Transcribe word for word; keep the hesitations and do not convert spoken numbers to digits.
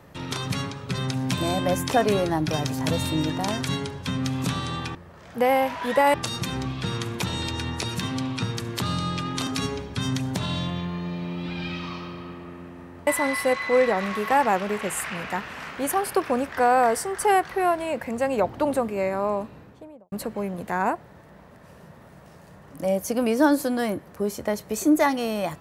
네, 메스터리 난도 아주 잘했습니다. 네, 이달. 선수의 볼 연기가 마무리됐습니다. 이 선수도 보니까 신체 표현이 굉장히 역동적이에요. 힘이 넘쳐 보입니다. 네, 지금 이 선수는 보시다시피 신장이